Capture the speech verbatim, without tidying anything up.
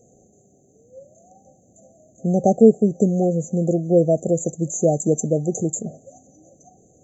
На какой хуй ты можешь на другой вопрос отвечать? Я тебя выключу.